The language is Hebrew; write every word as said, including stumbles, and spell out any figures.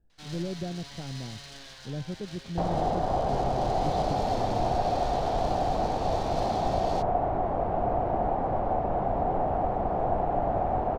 ולא דנה כמה, ולעשות את זה כמו...